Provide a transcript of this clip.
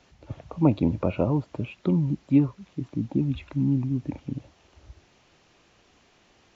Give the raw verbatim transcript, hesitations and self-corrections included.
Помоги мне, пожалуйста, что мне делать, если девочка не любит меня?